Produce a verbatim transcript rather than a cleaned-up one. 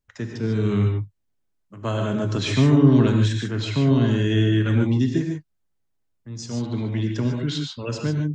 Peut-être euh, bah, la natation, la musculation et la mobilité. Une séance de mobilité en plus dans la semaine.